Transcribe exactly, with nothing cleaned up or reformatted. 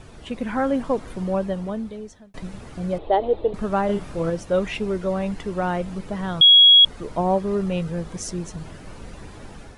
She could hardly hope for more than one day's hunting, and yet that had been provided for as though she were going to ride with the hounds through all the remainder of the season.